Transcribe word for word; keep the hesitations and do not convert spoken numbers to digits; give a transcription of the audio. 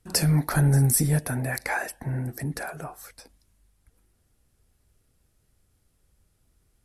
Atem kondensiert an der kalten Winterluft.